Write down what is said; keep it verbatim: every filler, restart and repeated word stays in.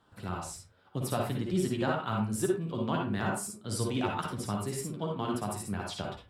Class. Und zwar findet diese wieder am siebten und neunten März sowie am achtundzwanzigsten und neunundzwanzigsten März statt.